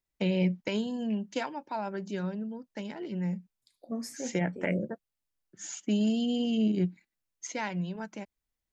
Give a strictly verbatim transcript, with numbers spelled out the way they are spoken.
É, tem, que é uma palavra de ânimo, tem ali, né? Com Se até certeza. se se anima, tem